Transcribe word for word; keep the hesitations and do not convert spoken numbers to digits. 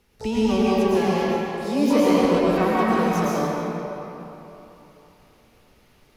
Being able to use it from the console.